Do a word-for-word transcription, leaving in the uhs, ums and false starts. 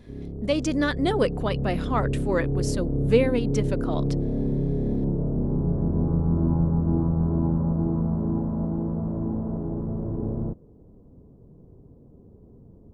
They did not know it quite by heart, for it was so very difficult.